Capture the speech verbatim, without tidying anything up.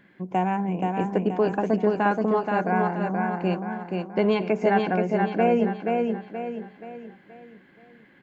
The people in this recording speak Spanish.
ventanas de ventanas este tipo de casas yo estaba como aferrada, ¿no? Que, que tenía que ser a través de un crédito.